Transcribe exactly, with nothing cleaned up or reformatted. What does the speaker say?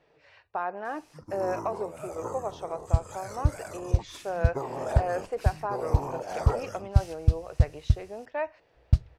Párnát, azon kívül kovassavat tartalmaz, és szépen fájdalomztatja ki, ami nagyon jó az egészségünkre.